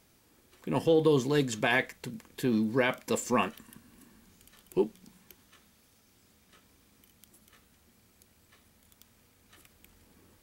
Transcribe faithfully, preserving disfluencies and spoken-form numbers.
I'm going to hold those legs back to, to wrap the front. Oop.